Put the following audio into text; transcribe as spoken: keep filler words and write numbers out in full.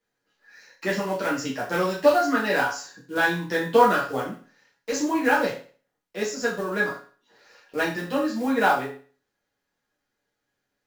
que eso no transita. Pero de todas maneras, la intentona, Juan, es muy grave. Ese es el problema. La intentona es muy grave